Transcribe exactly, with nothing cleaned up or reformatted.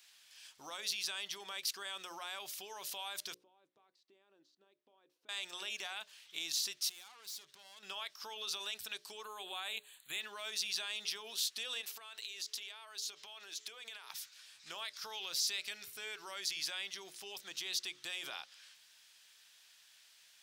Rosie's Angel makes ground the rail, four or five to five bucks down, and Snakebite Fang leader is Tiara Sabon. Nightcrawler's a length and a quarter away. Then Rosie's Angel. Still in front is Tiara Sabon, is doing enough. Nightcrawler second, third Rosie's Angel, fourth Majestic Diva.